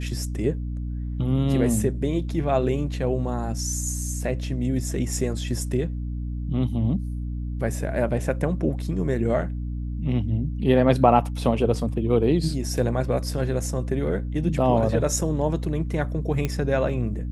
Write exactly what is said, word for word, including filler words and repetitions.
X T, hum. que vai ser bem equivalente a uma sete mil e seiscentos X T. Uhum. Vai ser, vai ser até um pouquinho melhor. Uhum. E ele é mais barato por ser uma geração anterior, é isso? Isso, ele é mais barato por ser uma geração anterior. E do tipo, a geração nova tu nem tem a concorrência dela ainda.